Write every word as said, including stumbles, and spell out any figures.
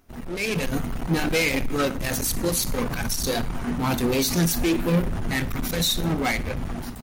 Later, Naber worked as a sports broadcaster, motivational speaker, and professional writer.